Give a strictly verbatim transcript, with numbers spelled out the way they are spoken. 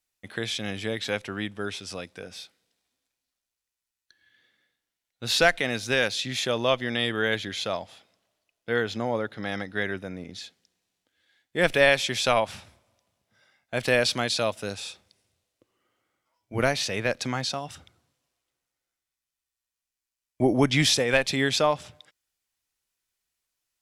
Christian, is you actually have to read verses like this. The second is this: you shall love your neighbor as yourself. There is no other commandment greater than these. You have to ask yourself, I have to ask myself this: would I say that to myself? Would you say that to yourself?